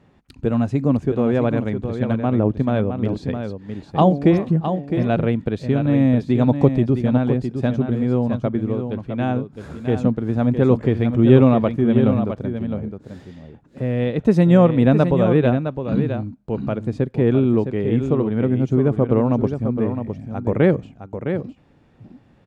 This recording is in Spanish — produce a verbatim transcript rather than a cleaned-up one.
Pero aún así conoció Pero todavía así varias conoció reimpresiones todavía más, la última de dos mil seis. De dos mil seis. Aunque, aunque en las reimpresiones, digamos, constitucionales, digamos, constitucionales se han suprimido unos capítulos del, del final, que son precisamente que son los que se incluyeron a partir de mil novecientos treinta y nueve. Eh, este señor, eh, Miranda, este señor Podadera, Miranda Podadera, pues parece ser que él lo que hizo, lo primero que hizo en su vida fue aprobar una oposición de, a correos. A correos.